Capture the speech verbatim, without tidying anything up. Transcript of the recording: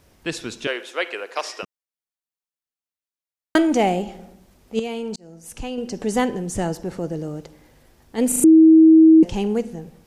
This was Job's regular custom. One day, the angels came to present themselves before the Lord, and came with them.